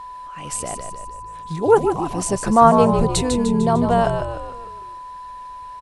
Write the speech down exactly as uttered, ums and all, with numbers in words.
I said. You're the officer commanding platoon number...